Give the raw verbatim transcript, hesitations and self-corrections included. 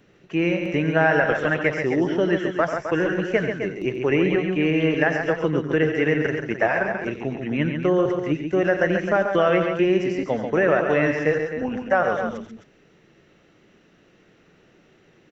que tenga la persona que hace uso de su pase escolar vigente. Es por ello que las y los conductores deben respetar el cumplimiento estricto de la tarifa, toda vez que, si se comprueba, pueden ser multados.